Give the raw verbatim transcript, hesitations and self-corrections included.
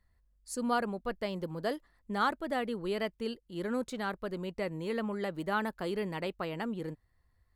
சுமார் முப்பத்தைந்து முதல் நாற்பது அடி உயரத்தில் இருநூற்றி நாற்பது மீட்டர் நீளமுள்ள விதான கயிறு நடைப்பயணம் இருந்தது.